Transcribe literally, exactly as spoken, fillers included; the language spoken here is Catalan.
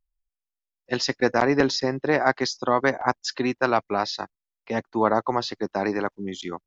El secretari del centre a què es trobe adscrit a la plaça, que actuarà com a secretari de la comissió.